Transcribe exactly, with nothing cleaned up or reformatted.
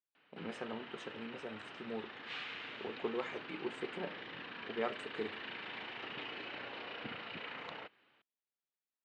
يعني مثلًا لو أنتم شغالين مثلًا في team work وكل واحد بيقول فكرة وبيعرض فكرته.